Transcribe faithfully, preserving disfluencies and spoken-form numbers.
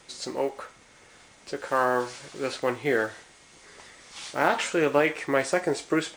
some oak to carve this one here. I actually like my second spruce